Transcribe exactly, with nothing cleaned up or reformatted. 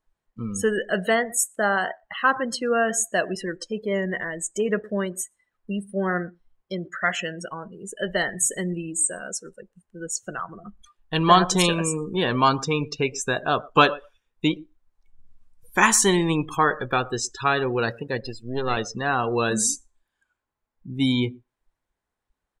Mm. So the events that happen to us that we sort of take in as data points, we form impressions on these events and these uh, sort of like this phenomena. And Montaigne, yeah, Montaigne takes that up. But the fascinating part about this title, what I think I just realized now, was mm-hmm. the